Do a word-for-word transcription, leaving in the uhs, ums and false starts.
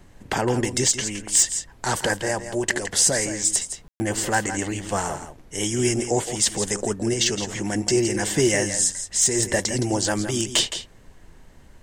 Palombe districts after their boat capsized in a flooded river. A U N Office for the Coordination of Humanitarian Affairs says that in Mozambique,